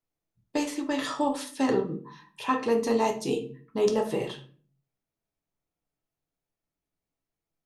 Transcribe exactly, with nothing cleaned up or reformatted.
Beth yw eich hoff ffilm, rhaglen deledu neu lyfr?